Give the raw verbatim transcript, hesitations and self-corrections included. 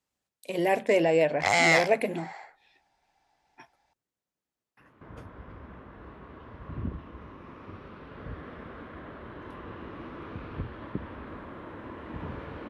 El arte de la guerra, la verdad que no.